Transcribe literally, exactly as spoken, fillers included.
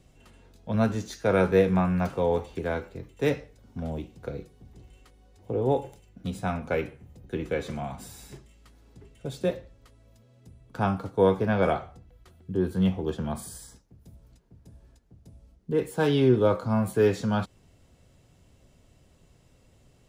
同じ力で真ん中を開けて、もういっかい。これをに、さんかい繰り返します。そして、間隔を空けながらルーズにほぐします。で、左右が完成しました。